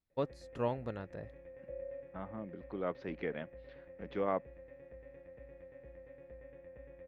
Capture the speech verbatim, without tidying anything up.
बहुत स्ट्रांग बनाता है। हाँ हाँ बिल्कुल, आप सही कह रहे हैं। जो आप